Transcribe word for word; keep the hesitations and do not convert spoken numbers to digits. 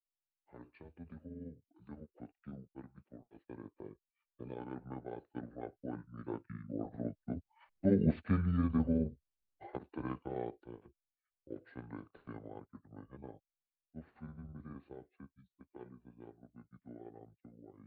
खर्चा तो देखो देखो खुद के ऊपर भी थोड़ा-सा रहता है। है ना? अगर मैं बात करूँ आपको अलमीरा की वार्डरोब की, तो उसके लिए देखो हर तरह का आता है, ऑप्शन रहते हैं मार्केट में, है ना? तो फिर भी मेरे हिसाब से तीस से चालीस हज़ार रुपए की तो आराम से वो आएगी।